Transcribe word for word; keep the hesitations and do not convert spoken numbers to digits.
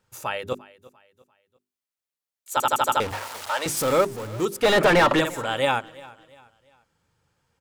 फायदो आनी सरळ बंडूच केलें ताणें आपल्या फुडाऱ्याक.